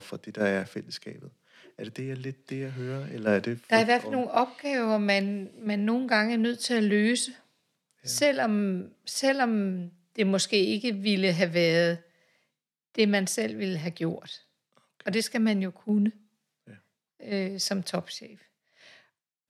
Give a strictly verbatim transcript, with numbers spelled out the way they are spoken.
for det, der er fællesskabet. Er det det, jeg lidt det, jeg hører? Eller er det der er i hvert fald nogle opgaver, man, man nogle gange er nødt til at løse. Ja. Selvom, selvom det måske ikke ville have været det, man selv ville have gjort. Okay. Og det skal man jo kunne ja. øh, som topchef.